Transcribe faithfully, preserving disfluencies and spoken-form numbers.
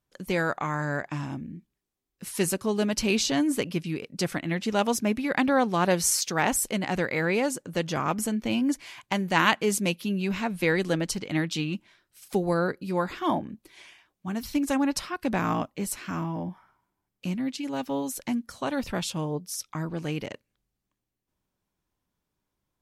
there are um, physical limitations that give you different energy levels. Maybe you're under a lot of stress in other areas, the jobs and things, and that is making you have very limited energy for your home. One of the things I want to talk about is how energy levels and clutter thresholds are related.